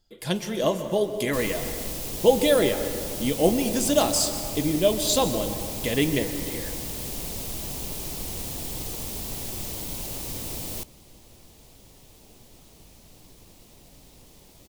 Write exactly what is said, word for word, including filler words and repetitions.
Country of Bulgaria. Bulgaria, you only visit us if you know someone getting married here.